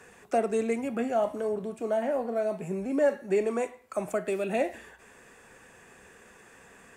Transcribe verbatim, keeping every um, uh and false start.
उत्तर दे लेंगे भाई आपने उर्दू चुना है, और अगर आप हिंदी में देने में कंफर्टेबल है